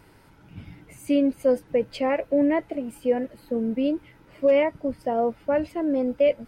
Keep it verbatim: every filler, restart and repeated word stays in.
Sin sospechar una traición, Zubin fue acusado falsamente